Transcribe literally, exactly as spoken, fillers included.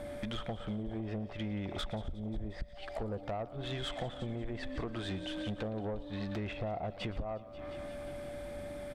e dos consumíveis entre os consumíveis coletados e os consumíveis produzidos. Então eu gosto de deixar ativado